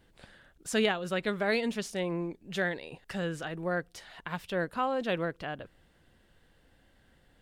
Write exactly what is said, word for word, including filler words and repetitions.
So yeah, it was like a very interesting journey because I'd worked after college, I'd worked at a